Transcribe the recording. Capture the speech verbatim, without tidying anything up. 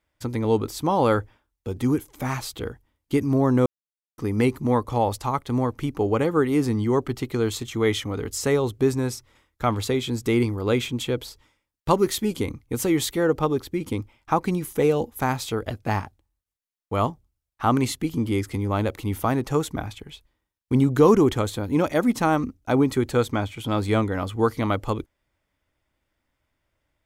something a little bit smaller, but do it faster. Get more notes, make more calls, talk to more people, whatever it is in your particular situation, whether it's sales, business, conversations, dating, relationships, public speaking. Let's say you're scared of public speaking. How can you fail faster at that? Well, how many speaking gigs can you line up? Can you find a Toastmasters? When you go to a Toastmasters, you know, every time I went to a Toastmasters when I was younger and I was working on my public